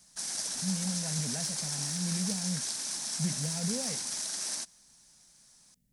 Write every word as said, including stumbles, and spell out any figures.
พรุ่งนี้มันวันหยุดราชการนะมีหรือยังหยุดยาวด้วย